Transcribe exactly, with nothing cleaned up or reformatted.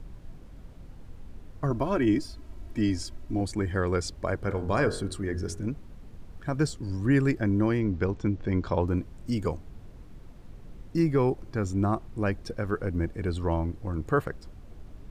Our bodies, these mostly hairless bipedal biosuits we exist in, have this really annoying built-in thing called an ego. Ego does not like to ever admit it is wrong or imperfect.